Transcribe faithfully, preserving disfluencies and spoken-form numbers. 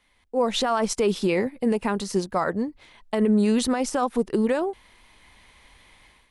Or shall I stay here, in the Countess's garden, and amuse myself with Udo?